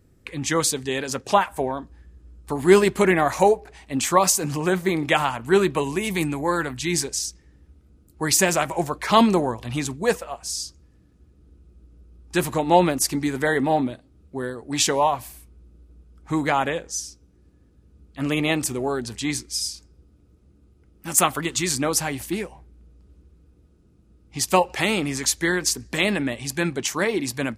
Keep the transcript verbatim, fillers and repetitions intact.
and Joseph did as a platform for really putting our hope and trust in the living God, really believing the word of Jesus, where he says, I've overcome the world and he's with us. Difficult moments can be the very moment where we show off who God is and lean into the words of Jesus. Let's not forget, Jesus knows how you feel. He's felt pain. He's experienced abandonment. He's been betrayed. He's been